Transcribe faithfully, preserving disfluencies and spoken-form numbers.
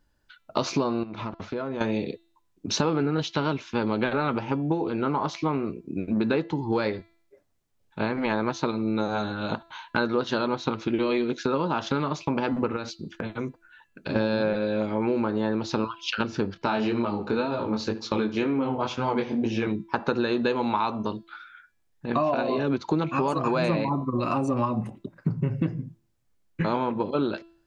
اصلا حرفيا يعني بسبب ان انا اشتغل في مجال انا بحبه، ان انا اصلا بدايته هوايه. فاهم يعني مثلا آه، انا دلوقتي شغال مثلا في اليو اي يو اكس دوت عشان انا اصلا بحب الرسم. فاهم؟ آه عموما يعني مثلا واحد شغال في بتاع جيم او كده او ماسك صاله جيم، هو عشان هو بيحب الجيم حتى تلاقيه دايما معضل. فاهم؟ اه، فهي بتكون الحوار حافظة حافظة هوايه يعني. معضل، حافظة معضل. اه ما بقول لك.